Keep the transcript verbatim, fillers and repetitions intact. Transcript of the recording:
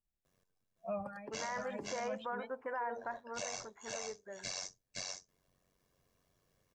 اه عادي، ونعمل عايزة شاي مشروب برضو كده على كده. الفحم مثلا يكون حلو جدا.